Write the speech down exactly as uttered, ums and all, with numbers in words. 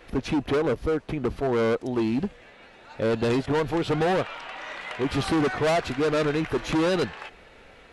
for Cheaptail, a thirteen to four lead. And uh, he's going for some more. Reaches through the crotch again underneath the chin and